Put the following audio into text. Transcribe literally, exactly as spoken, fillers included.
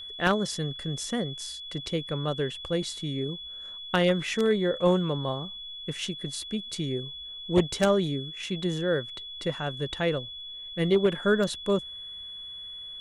Allison consents to take a mother's place to you. I am sure your own mamma, if she could speak to you, would tell you she deserved to have the title, and it would hurt us both